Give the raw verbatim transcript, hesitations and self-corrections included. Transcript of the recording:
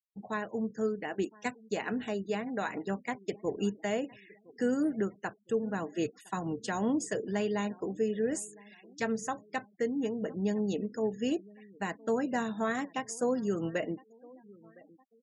khoa ung thư đã bị cắt giảm hay gián đoạn do các dịch vụ y tế cứ được tập trung vào việc phòng chống sự lây lan của virus, chăm sóc cấp tính những bệnh nhân nhiễm Covid và tối đa hóa các số giường bệnh